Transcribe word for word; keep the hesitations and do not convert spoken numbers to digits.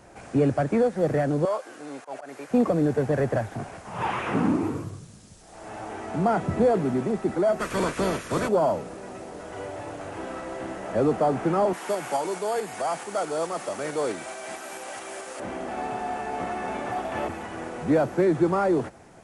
y el partido se reanudó con cuarenta y cinco minutos de retraso. Macedo de bicicleta colocou por igual. Resultado final, São Paulo dois, Vasco da Gama também dois. Dia seis de maio.